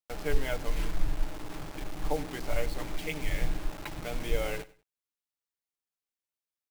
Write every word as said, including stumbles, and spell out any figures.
Jag ser mer som kompisar som hänger, men vi gör